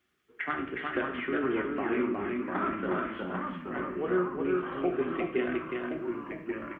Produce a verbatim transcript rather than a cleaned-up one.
trying to step through their body mind process. What are what are hoping to get again?